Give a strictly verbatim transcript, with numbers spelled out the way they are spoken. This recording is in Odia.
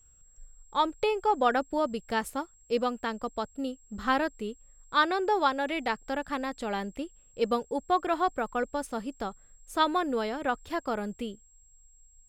ଅମ୍ଟେଙ୍କ ବଡ଼ପୁଅ ବିକାଶ ଏବଂ ତାଙ୍କ ପତ୍ନୀ ଭାରତୀ ଆନନ୍ଦୱାନରେ ଡାକ୍ତରଖାନା ଚଳାନ୍ତି ଏବଂ ଉପଗ୍ରହ ପ୍ରକଳ୍ପ ସହିତ ସମନ୍ୱୟ ରକ୍ଷା କରନ୍ତି ।